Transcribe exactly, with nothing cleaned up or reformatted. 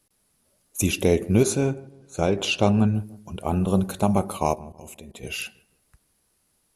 Sie stellt Nüsse, Salzstangen und anderen Knabberkram auf den Tisch.